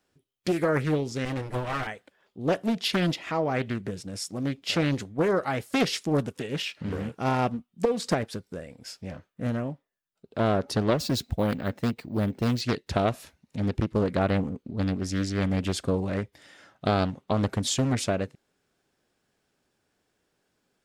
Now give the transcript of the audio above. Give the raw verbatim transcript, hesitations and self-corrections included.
dig our heels in and go, all right, let me change how I do business. Let me change where I fish for the fish. Mm-hmm. Um, those types of things. Yeah. You know? Uh, to Les's point, I think when things get tough and the people that got in when it was easier and they just go away, um, on the consumer side, I think